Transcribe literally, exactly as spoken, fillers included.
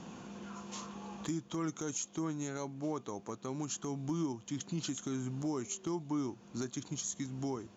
Ты только что не работал, потому что был технический сбой. Что был за технический сбой?